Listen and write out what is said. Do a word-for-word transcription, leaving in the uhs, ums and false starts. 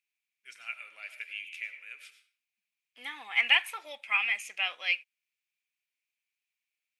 is not a life that he can live. No, and that's the whole promise about, like,